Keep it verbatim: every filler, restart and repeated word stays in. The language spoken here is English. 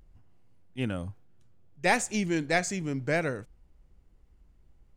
you know. That's even that's even better.